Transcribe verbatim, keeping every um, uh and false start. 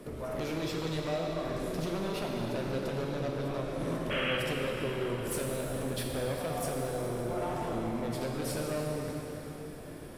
Jeżeli się go nie ma, to się go nie osiągnie, tak? Dlatego my na pewno w tym roku chcemy być w playoffach, chcemy mieć dobry sezon,